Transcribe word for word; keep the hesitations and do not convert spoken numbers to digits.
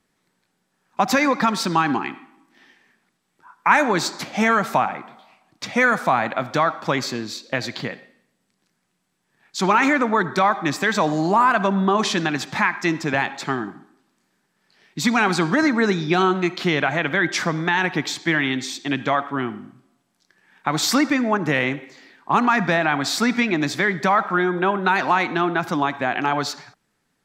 I'll tell you what comes to my mind. I was terrified, terrified of dark places as a kid. So when I hear the word darkness, there's a lot of emotion that is packed into that term. You see, when I was a really, really young kid, I had a very traumatic experience in a dark room. I was sleeping one day on my bed. I was sleeping in this very dark room, no nightlight, no nothing like that. And I was